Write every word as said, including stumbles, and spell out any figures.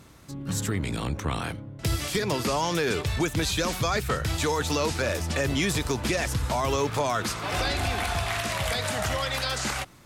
Streaming on Prime. Kimmel's All New with Michelle Pfeiffer, George Lopez, and musical guest Arlo Parks. Thank you. Thanks for joining us.